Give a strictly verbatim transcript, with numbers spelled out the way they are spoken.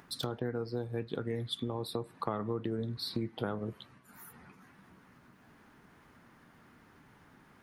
Started as a hedge against loss of cargo during sea travel.